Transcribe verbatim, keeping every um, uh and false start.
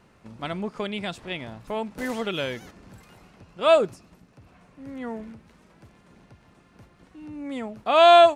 Maar dan moet ik gewoon niet gaan springen. Gewoon puur voor de leuk. Rood! Miauw. Miauw. Oh!